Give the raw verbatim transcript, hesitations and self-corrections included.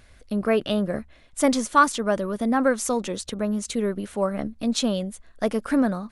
in great anger, sent his foster brother with a number of soldiers to bring his tutor before him, in chains, like a criminal,